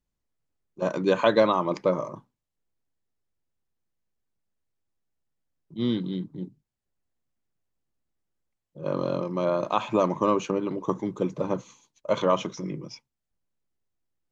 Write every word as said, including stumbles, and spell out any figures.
لا دي حاجة أنا عملتها. امم ما أحلى مكرونة بشاميل اللي ممكن أكون كلتها في آخر عشر سنين مثلا.